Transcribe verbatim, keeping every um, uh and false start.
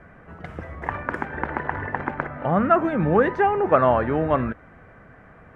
あんな風に燃えちゃうのかな、溶岩の。